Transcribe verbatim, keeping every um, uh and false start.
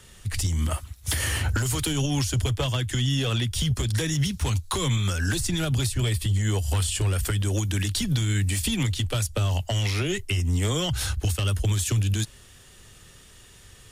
victimes. Le fauteuil rouge se prépare à accueillir l'équipe d'alibi point com. Le cinéma bressurais figure sur la feuille de route de l'équipe de, du film qui passe par Angers et Niort pour faire la promotion du deuxième.